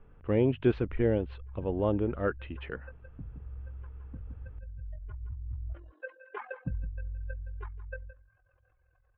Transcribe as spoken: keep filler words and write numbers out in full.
Strange disappearance of a London art teacher.